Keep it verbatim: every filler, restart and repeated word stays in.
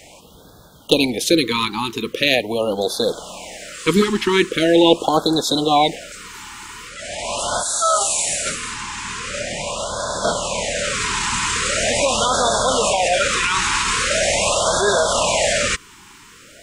getting the synagogue onto the pad where it will sit. Have you ever tried parallel parking a synagogue?